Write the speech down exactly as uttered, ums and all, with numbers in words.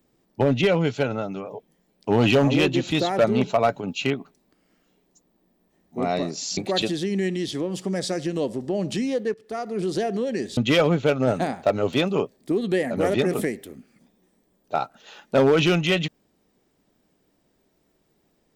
Bom dia, Rui Fernando. Hoje é um Alô, dia deputado. Difícil para mim falar contigo. Mas um cortezinho no início, vamos começar de novo. Bom dia, deputado José Nunes. Bom dia, Rui Fernando. Está ah, me ouvindo? Tudo bem, tá agora é prefeito. Tá. Então, hoje é um dia de